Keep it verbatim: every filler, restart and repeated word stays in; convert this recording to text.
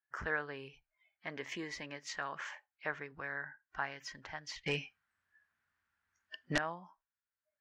clearly and diffusing itself everywhere by its intensity. No,